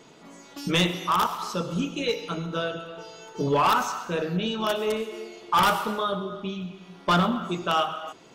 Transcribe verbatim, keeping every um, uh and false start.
मैं आप सभी के अंदर वास करने वाले आत्मा रूपी परम पिता